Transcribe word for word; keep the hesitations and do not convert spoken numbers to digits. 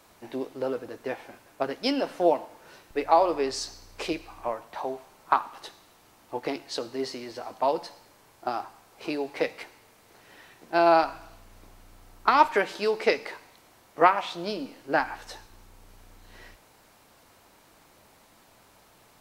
and do a little bit different. But in the form, we always keep our toe up. Okay, so this is about uh, heel kick. Uh, after heel kick, brush knee left.